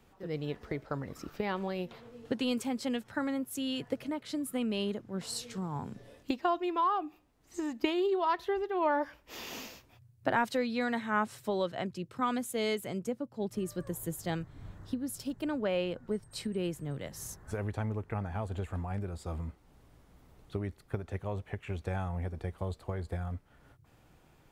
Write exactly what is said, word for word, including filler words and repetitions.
They need pre-permanency family. With the intention of permanency, the connections they made were strong. He called me mom. This is the day he walked through the door. But after a year and a half full of empty promises and difficulties with the system, he was taken away with two days' notice. So every time we looked around the house, it just reminded us of him. So we had to take all his pictures down. We had to take all his toys down.